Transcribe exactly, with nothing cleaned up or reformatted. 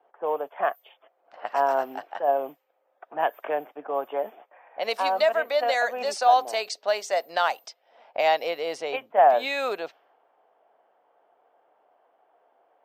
It's all attached. Um, so that's going to be gorgeous. And if you've um, never been there, really this all there. takes place at night. And it is a it beautiful